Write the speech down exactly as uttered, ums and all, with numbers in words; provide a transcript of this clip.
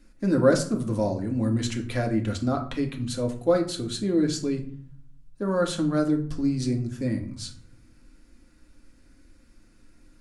In the rest of the volume, where Mister Caddy does not take himself quite so seriously, there are some rather pleasing things.